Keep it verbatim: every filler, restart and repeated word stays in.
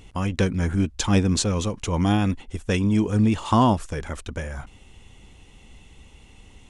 I don't know who'd tie themselves up to a man if they knew only half they'd have to bear.